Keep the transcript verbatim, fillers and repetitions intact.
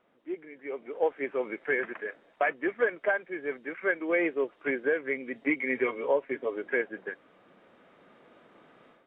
dignity of the office of the president. But different countries have different ways of preserving the dignity of the office of the president.